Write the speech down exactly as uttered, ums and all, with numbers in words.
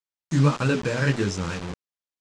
über alle Berge sein.